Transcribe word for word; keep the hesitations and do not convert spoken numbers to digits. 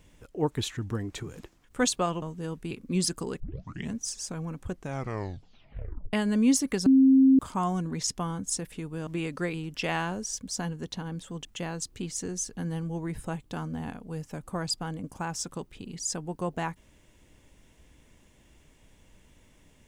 the orchestra bring to it? First of all, there'll be musical experience, so I want to put that out. And the music is a call and response, if you will. Be a great jazz. Sign of the Times will do jazz pieces, and then we'll reflect on that with a corresponding classical piece. So we'll go back.